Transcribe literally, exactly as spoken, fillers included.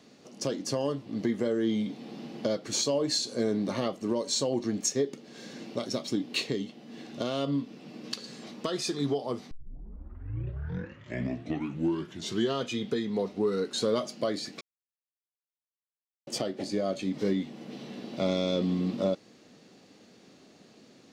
Take your time and be very uh, precise and have the right soldering tip. That is absolute key. Um, basically what I've and I've got it working. So the R G B mod works. So that's basically tape is the R G B um, uh,